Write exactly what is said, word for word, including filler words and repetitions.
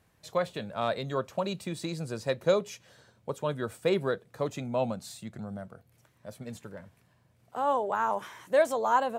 Next question. Uh, in your twenty-two seasons as head coach, what's one of your favorite coaching moments you can remember? That's from Instagram. Oh, wow. There's a lot of